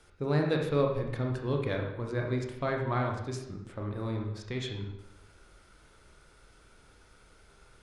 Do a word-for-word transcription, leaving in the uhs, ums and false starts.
The land that Philip had come to look at was at least five miles distant from Ilium Station.